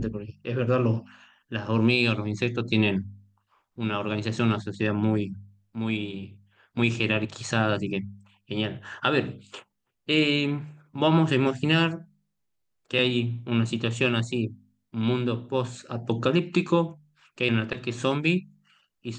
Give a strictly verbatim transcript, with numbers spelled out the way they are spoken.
porque es verdad, los, las hormigas, los insectos tienen una organización, una sociedad muy, muy, muy jerarquizada, así que genial. A ver, eh, vamos a imaginar que hay una situación así, un mundo post-apocalíptico, que hay un ataque zombie y